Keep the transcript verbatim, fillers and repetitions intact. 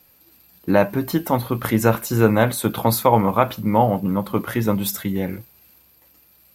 La petite entreprise artisanale se transforme rapidement en une entreprise industrielle.